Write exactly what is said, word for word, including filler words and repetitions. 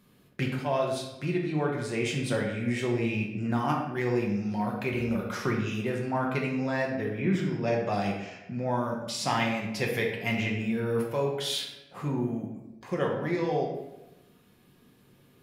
because B two B organizations are usually not really marketing or creative marketing led. They're usually led by more scientific engineer folks who put a real